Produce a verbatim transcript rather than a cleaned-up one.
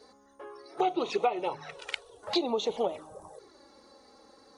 Why tó ṣe báyìí náà? Kí ni mo ṣe fún ẹ?